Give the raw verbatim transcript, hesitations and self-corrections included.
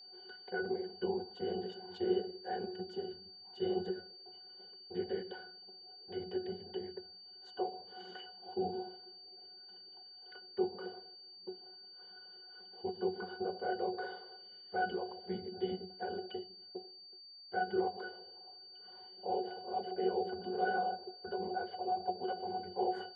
Academy to change J nth J, change the date, D the D date, stop. Who took, who took the padlock, padlock, P D L K, padlock of, of A of दोहराया, double F वाला का पूरा पाएंगे of